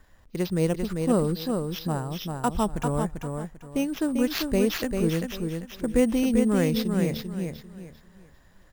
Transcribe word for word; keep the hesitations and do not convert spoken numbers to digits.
It is made up of clothes, smiles, a pompadour, things of which space and prudence forbid the enumeration here.